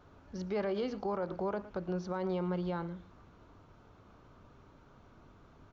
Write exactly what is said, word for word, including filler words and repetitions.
сбер а есть город город под названием марьяна